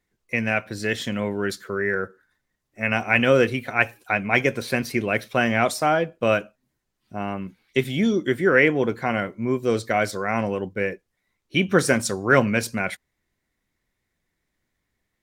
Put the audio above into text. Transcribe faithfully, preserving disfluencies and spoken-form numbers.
in that position over his career. And I, I know that he, I, I might get the sense he likes playing outside, but um, if you, if you're able to kind of move those guys around a little bit, he presents a real mismatch.